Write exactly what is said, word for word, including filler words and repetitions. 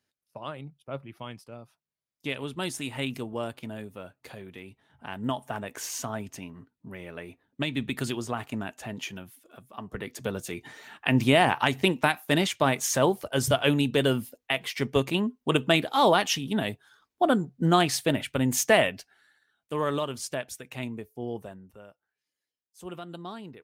fine. It's perfectly fine stuff. Yeah, it was mostly Hager working over Cody, and not that exciting, really. Maybe because it was lacking that tension of, of unpredictability. And yeah, I think that finish by itself, as the only bit of extra booking, would have made, oh, actually, you know, what a nice finish. But instead, there were a lot of steps that came before then that sort of undermined it.